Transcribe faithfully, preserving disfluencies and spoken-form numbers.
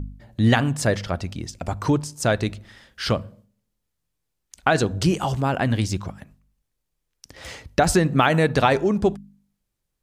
Langzeitstrategie ist, aber kurzzeitig schon. Also geh auch mal ein Risiko ein. Das sind meine drei unpopulären